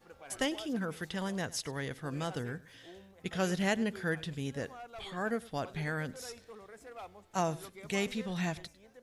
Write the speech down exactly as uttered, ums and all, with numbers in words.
thanking her for telling that story of her mother, because it hadn't occurred to me that part of what parents of gay people have to